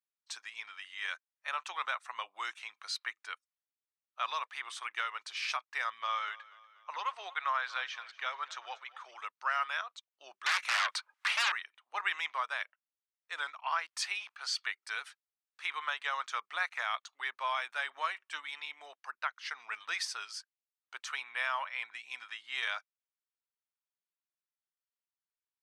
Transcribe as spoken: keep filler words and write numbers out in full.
to the end of the year, and I'm talking about from a working perspective. A lot of people sort of go into shutdown mode. A lot of organisations go into what we call a brownout or blackout period. What do we mean by that? In an I T perspective, people may go into a blackout whereby they won't do any more production releases between now and the end of the year.